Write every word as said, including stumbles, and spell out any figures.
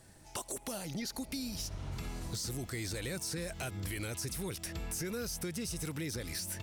Покупай, не скупись! Звукоизоляция от двенадцать вольт. Цена сто десять рублей за лист.